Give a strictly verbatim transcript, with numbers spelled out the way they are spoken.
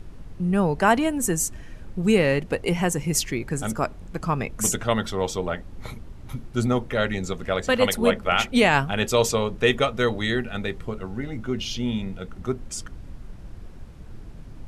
No, Guardians is weird, but it has a history because it's got the comics. But the comics are also like... There's no Guardians of the Galaxy but comic like that. Yeah. And it's also, they've got their weird and they put a really good sheen, a good